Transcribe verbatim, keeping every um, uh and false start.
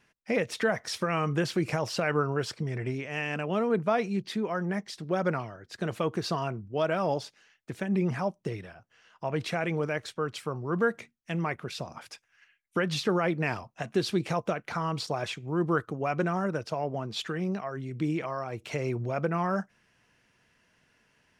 Hey, it's Drex from This Week Health, Cyber, and Risk Community, and I want to invite you to our next webinar. It's going to focus on what else? Defending health data. I'll be chatting with experts from Rubrik and Microsoft. Register right now at thisweekhealth.com slash Rubrik webinar. That's all one string, R U B R I K webinar.